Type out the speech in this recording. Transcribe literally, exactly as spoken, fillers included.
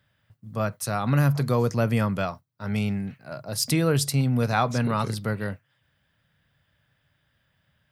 But uh, I'm going to have to go with Le'Veon Bell. I mean, a Steelers team without Ben Roethlisberger